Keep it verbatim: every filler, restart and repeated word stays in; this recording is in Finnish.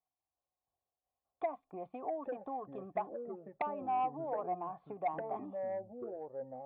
Käskyesi uusi tulkinta painaa vuorena sydäntäni.